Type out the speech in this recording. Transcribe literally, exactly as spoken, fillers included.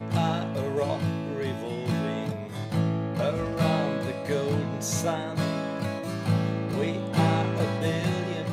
A rock revolving around the golden sun. We are a billion